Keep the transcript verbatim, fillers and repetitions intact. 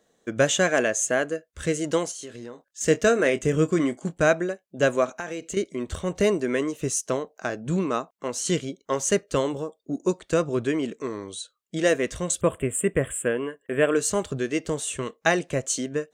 Bachar al-Assad, président syrien, cet homme a été reconnu coupable d'avoir arrêté une trentaine de manifestants à Douma, en Syrie, en septembre ou octobre deux mille onze. Il avait transporté ces personnes vers le centre de détention Al-Khatib